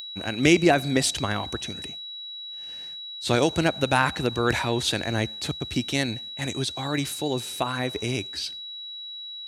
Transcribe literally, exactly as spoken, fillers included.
and maybe I've missed my opportunity. So I opened up the back of the birdhouse and, and I took a peek in, and it was already full of five eggs.